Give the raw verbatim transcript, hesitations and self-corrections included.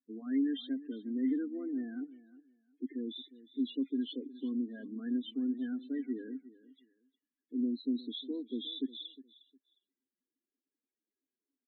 The y-intercept has negative one half, because in slope-intercept form we had minus one half right here. And then since the slope is six